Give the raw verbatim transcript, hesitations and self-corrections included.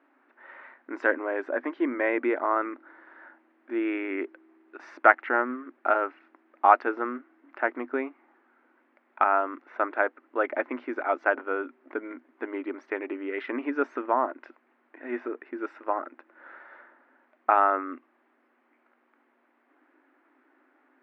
in certain ways. I think he may be on the spectrum of autism, technically. Um, some type, like, I think he's outside of the, the, the medium standard deviation. He's a savant. He's a, he's a savant. Um,